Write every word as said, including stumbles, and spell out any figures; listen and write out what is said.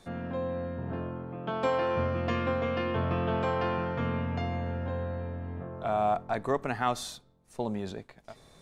Uh, I grew up in a house full of music.